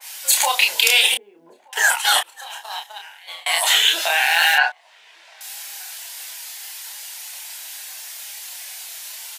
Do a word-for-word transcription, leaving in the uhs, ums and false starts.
It's fucking game.